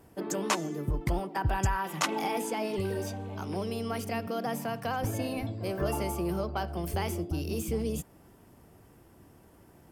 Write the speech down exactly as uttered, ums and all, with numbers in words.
Outro mundo, eu vou contar pra NASA. Essa é a elite. Amor, me mostra a cor da sua calcinha. Ver você sem roupa, confesso que isso vicia.